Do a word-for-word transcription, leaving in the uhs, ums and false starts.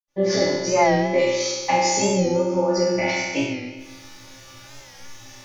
Y ffrindiau'n byth ers unrhyw fod yn bechgyn.